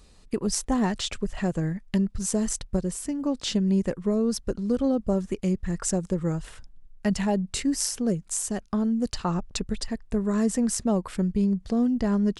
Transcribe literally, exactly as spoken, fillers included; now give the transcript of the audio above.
It was thatched with heather and possessed but a single chimney that rose but little above the apex of the roof, and had two slits set on the top to protect the rising smoke from being blown down the